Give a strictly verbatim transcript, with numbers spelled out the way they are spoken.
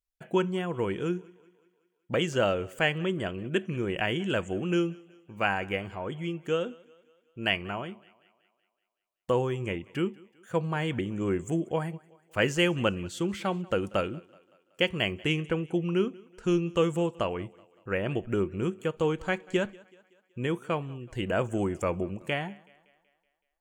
Quên nhau rồi ư? Bấy giờ Phan mới nhận đích người ấy là Vũ Nương và gạn hỏi duyên cớ. Nàng nói: Tôi ngày trước không may bị người vu oan, phải gieo mình xuống sông tự tử. Các nàng tiên trong cung nước thương tôi vô tội, rẽ một đường nước cho tôi thoát chết, nếu không thì đã vùi vào bụng cá.